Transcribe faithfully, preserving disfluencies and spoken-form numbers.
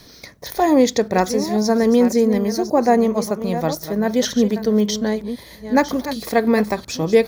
Trwają jeszcze prace związane między innymi z układaniem ostatniej warstwy nawierzchni bitumicznej na krótkich fragmentach przy obiekcie.